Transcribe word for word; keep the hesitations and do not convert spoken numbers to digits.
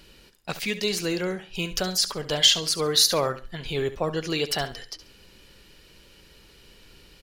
A few days later, Hinton's credentials were restored and he reportedly attended.